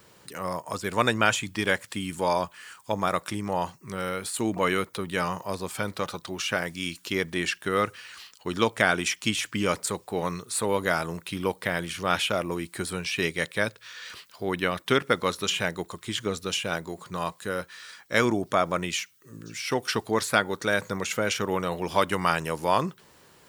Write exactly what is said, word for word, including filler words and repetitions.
azért van egy másik direktíva, ha már a klíma szóba jött, ugye az a fenntarthatósági kérdéskör, hogy lokális kis piacokon szolgálunk ki lokális vásárlói közönségeket, hogy a törpegazdaságok, a kisgazdaságoknak Európában is sok-sok országot lehetne most felsorolni, ahol hagyománya van,